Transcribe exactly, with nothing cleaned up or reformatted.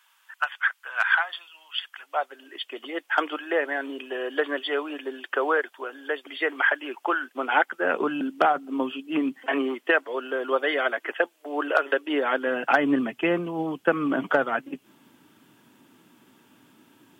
أصبحت حاجز وشكل بعض الإشكاليات. الحمد لله يعني اللجنة الجهوية للكوارث واللجان المحلية الكل منعقدة، والبعض موجودين يعني يتابعوا الوضعية على كثب، والأغلبية على عين المكان، وتم إنقاذ عديد